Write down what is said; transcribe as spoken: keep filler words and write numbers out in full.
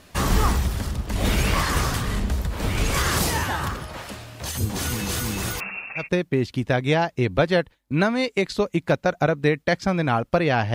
ਅਤੇ ਪੇਸ਼ ਕੀਤਾ ਗਿਆ ਇਹ ਬਜਟ ਨਵੇਂ ਇੱਕ ਸੌ ਇਕਹੱਤਰ ਅਰਬ ਦੇ ਟੈਕਸਾਂ ਦੇ ਨਾਲ ਭਰਿਆ ਹੈ।